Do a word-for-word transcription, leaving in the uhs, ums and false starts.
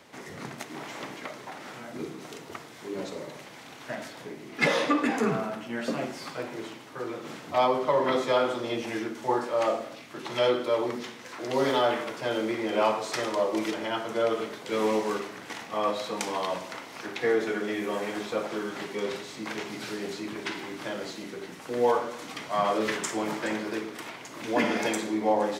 And that's all. Thanks. Uh, Engineer Sites. Thank you, Mister President. Uh, we covered most of the items in the engineer's report. Uh, for to note, uh, we, Lori and I attended a meeting at Alphasen about a week and a half ago to go over uh, some uh, repairs that are needed on the interceptor that goes to C fifty-three and C fifty-three ten and C fifty-four. Uh, those are joint things. I think one of the things that we've already